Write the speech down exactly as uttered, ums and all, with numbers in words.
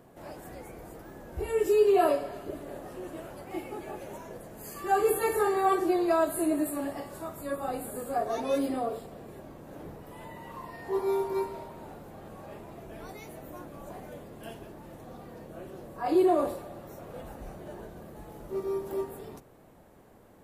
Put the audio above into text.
Perigidio. No, this next one, I want to hear you all singing this one at the tops of your voices as well. I know you know it. Ah, you know it.